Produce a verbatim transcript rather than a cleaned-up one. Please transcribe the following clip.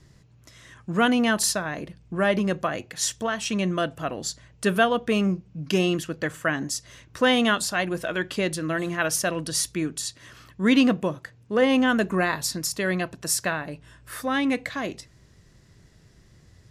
Running outside, riding a bike, splashing in mud puddles, developing games with their friends, playing outside with other kids and learning how to settle disputes, reading a book, laying on the grass and staring up at the sky, flying a kite.